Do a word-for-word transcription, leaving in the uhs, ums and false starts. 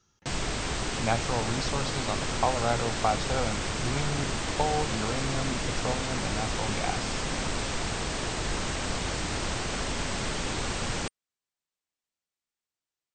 Natural resources on the Colorado Plateau include coal, uranium, petroleum, and natural gas.